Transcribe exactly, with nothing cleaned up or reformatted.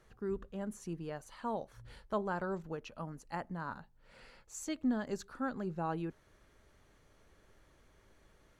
Group and C V S Health, the latter of which owns Aetna. Cigna is currently valued